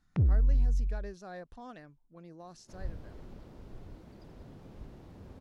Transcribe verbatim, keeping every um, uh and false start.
Hardly has he got his eye upon him, when he lost sight of him.